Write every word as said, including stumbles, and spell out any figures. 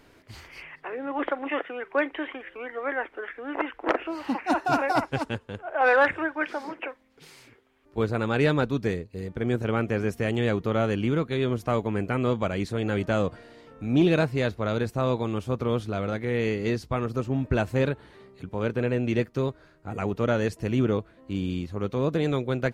A mí me gusta mucho escribir cuentos y escribir novelas, pero escribir discursos, la verdad es que me cuesta mucho. Pues Ana María Matute, eh, Premio Cervantes de este año y autora del libro que hoy hemos estado comentando, Paraíso Inhabitado. Mil gracias por haber estado con nosotros. La verdad que es para nosotros un placer el poder tener en directo a la autora de este libro y sobre todo teniendo en cuenta